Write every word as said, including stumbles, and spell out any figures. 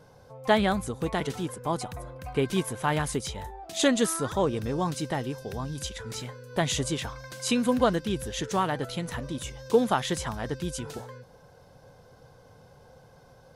丹阳子会带着弟子包饺子，给弟子发压岁钱，甚至死后也没忘记带李火旺一起成仙。但实际上，清风观的弟子是抓来的天残地缺，功法是抢来的低级货。